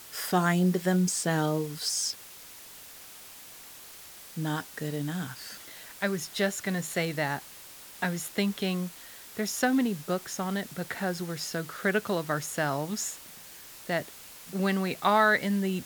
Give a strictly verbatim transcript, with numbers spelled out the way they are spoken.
find themselves not good enough. I was just going to say that. I was thinking there's so many books on it because we're so critical of ourselves that when we are in the